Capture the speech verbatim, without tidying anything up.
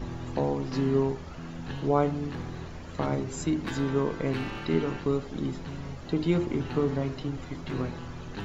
four zero one five six zero and date of birth is twentieth April nineteen fifty-one.